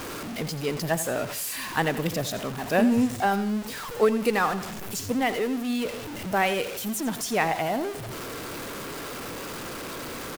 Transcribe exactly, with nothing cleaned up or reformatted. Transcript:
M T V Interesse an der Berichterstattung hatte. Mhm. Ähm, und genau, und ich bin dann irgendwie bei, kennst du noch T R L?